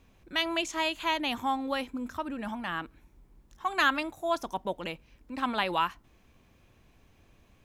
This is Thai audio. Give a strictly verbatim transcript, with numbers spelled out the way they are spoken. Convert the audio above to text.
แม่งไม่ใช่แค่ในห้องเว้ยมึงเข้าไปดูในห้องน้ำห้องน้ำแม่งโคตรสกปรกเลยมึงทำอะไรวะ